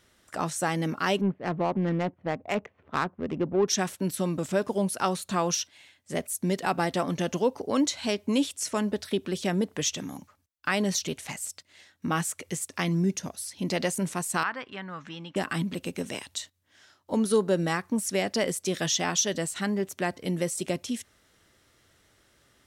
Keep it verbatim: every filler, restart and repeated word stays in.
Auf seinem eigens erworbenen Netzwerk X fragwürdige Botschaften zum Bevölkerungsaustausch, setzt Mitarbeiter unter Druck und hält nichts von betrieblicher Mitbestimmung. Eines steht fest: Musk ist ein Mythos, hinter dessen Fassade er nur wenige Einblicke gewährt. Umso bemerkenswerter ist die Recherche des Handelsblatt Investigativ